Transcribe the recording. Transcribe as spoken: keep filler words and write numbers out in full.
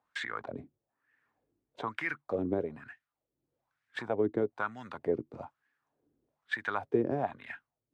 asioitani. Se on kirkkaan värinen. Sitä voi käyttää monta kertaa. Siitä lähtee ääniä.